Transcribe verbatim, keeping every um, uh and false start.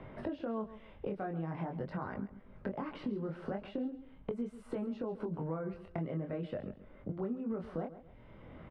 Official, if only I had the time. But actually, reflection is essential for growth and innovation. When you reflect,